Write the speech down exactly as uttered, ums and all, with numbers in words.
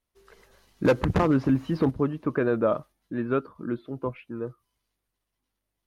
La plupart de celles-ci sont produites au Canada, les autres le sont en Chine.